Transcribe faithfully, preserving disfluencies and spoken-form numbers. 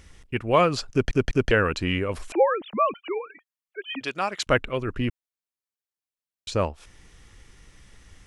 It was the, the, the parity of Florence Mountjoy that she did not expect other people herself.